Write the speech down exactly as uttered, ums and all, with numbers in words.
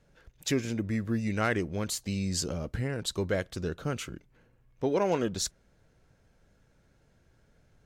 children to be reunited once these uh, parents go back to their country. But what I want to discuss